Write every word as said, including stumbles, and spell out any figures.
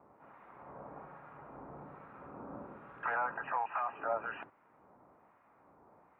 Radar control, Foster, others.